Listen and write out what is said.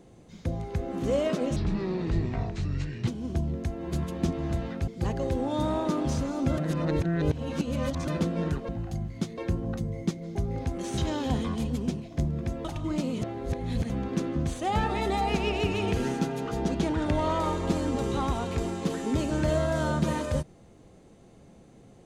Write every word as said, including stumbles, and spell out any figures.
There is like a warm summer breeze, the shining wind, serenades. We can walk in the park, make love at the